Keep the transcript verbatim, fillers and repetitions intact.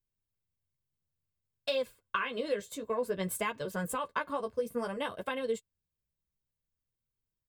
If I knew there's two girls that have been stabbed that was unsolved, I'd call the police and let them know. If I know there's